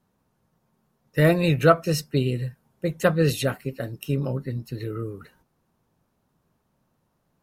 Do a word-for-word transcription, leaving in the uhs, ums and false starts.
Then he dropped the spade, picked up his jacket and came out into the road.